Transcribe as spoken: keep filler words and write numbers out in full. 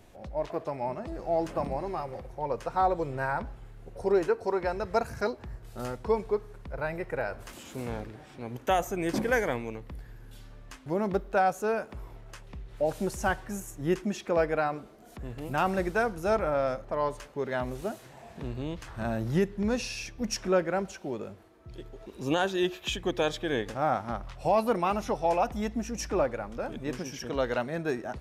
orqa tomoni, old tomoni mana bu holatda. Hali bu nam, quriydi. Quriganda bir xil ko'm-ko'k rangga kiradi. Tushunarli. Shuna bittasi necha kilogramm buni? Buni bittasi oltmish sakkiz yetmish kilogramm. Namligida bizlar tarozi qilib ko'rganimizda yetmish uch kilogramm chiqadi. Значит, ikki kishi ko'tarish kerak ekan. Ha, ha. Hozir mana shu holat yetmish uch kilogrammda. yetmish uch kilogramm. Endi